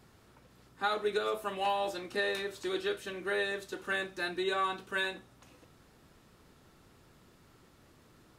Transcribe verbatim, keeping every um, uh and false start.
How'd we go from walls and caves to Egyptian graves to print and beyond print?